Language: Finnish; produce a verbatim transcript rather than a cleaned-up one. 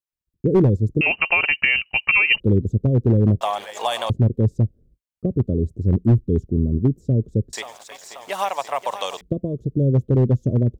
Ja yleisesti Neuvostoliitossa tautileimataan lainausmerkeissä kapitalistisen yhteiskunnan vitsaukseksi ja harvat raportoidut tapaukset Neuvostoliitossa ovat